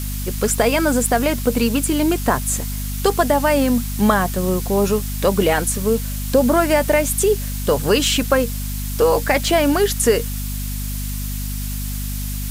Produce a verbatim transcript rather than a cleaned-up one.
и постоянно заставляют потребителя метаться, то подавая им матовую кожу, то глянцевую, то брови отрасти, то выщипай, то качай мышцы.